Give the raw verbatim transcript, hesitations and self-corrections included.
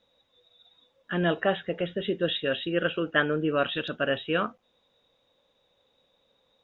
En el cas que aquesta situació sigui resultant d'un divorci o separació,